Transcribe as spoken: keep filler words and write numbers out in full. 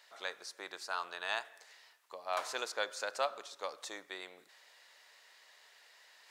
Calculate the speed of sound in air. We've got our oscilloscope set up, which has got a two beam